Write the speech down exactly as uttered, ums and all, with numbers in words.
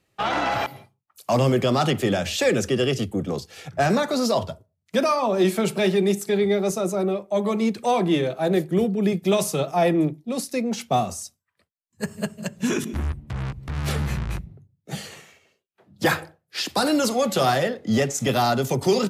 Auch noch mit Grammatikfehler. Schön, das geht ja richtig gut los. Äh, Markus ist auch da. Genau, ich verspreche nichts Geringeres als eine Orgonit-Orgie, eine Globuli-Glosse, einen lustigen Spaß. Ja, spannendes Urteil, jetzt gerade vor kurzem